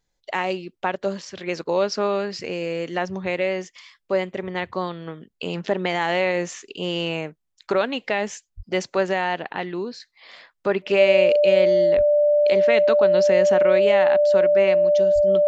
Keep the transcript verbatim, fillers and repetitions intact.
hay partos riesgosos, eh, las mujeres pueden terminar con enfermedades eh, crónicas después de dar a luz, porque el, el feto cuando se desarrolla absorbe muchos nutrientes